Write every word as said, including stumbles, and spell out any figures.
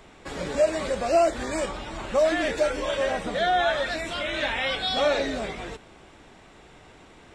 tienen que pagar, Miguel. ¿Dónde está el dinero de la familia?